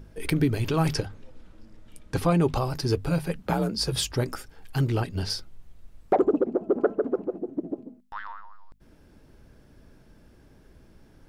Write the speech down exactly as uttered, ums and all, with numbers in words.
it can be made lighter. The final part is a perfect balance of strength and lightness.